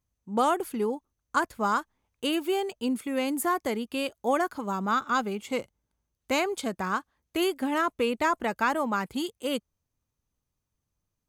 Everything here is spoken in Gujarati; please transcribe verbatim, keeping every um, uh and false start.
બર્ડ ફ્લૂ અથવા એવિયન ઇન્ફલ્યુએન્ઝા તરીકે ઓળખવામાં આવે છે, તેમ છતાં તે ઘણા પેટા પ્રકારોમાંથી એક